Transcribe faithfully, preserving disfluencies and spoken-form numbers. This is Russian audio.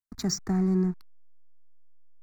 Сталина.